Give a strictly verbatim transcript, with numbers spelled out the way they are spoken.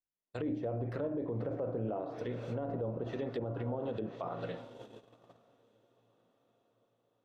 Richard crebbe con tre fratellastri nati da un precedente matrimonio del padre.